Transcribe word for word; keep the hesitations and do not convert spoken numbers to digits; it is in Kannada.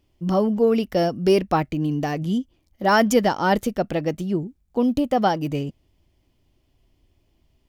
ಭೌಗೋಳಿಕ ಬೇರ್ಪಾಟಿನಿಂದಾಗಿ ರಾಜ್ಯದ ಆರ್ಥಿಕ ಪ್ರಗತಿಯು ಕುಂಠಿತವಾಗಿದೆ.